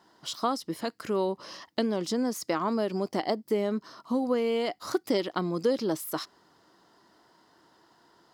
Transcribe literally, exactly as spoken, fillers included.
أشخاص بيفكروا إنه الجنس بعمر متقدم هو خطر أم مضر للصحة.